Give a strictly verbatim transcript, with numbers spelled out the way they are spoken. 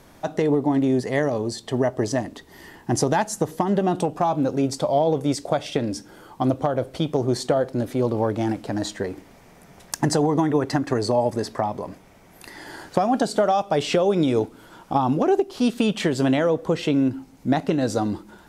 what they were going to use arrows to represent. And so that's the fundamental problem that leads to all of these questions on the part of people who start in the field of organic chemistry. And so we're going to attempt to resolve this problem. So I want to start off by showing you um, what are the key features of an arrow pushing mechanism